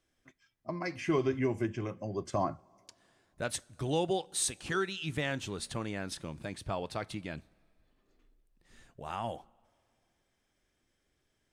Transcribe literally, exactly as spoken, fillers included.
And make sure that you're vigilant all the time. That's global security evangelist Tony Anscombe. Thanks, pal. We'll talk to you again. Wow.